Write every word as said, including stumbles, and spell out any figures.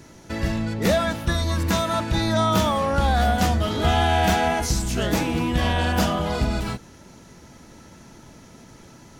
Everything is gonna be alright on the last train out.